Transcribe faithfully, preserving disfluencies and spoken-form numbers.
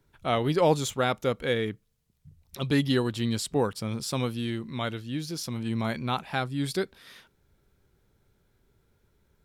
Uh, we all just wrapped up a a big year with Genius Sports, and some of you might have used it, some of you might not have used it.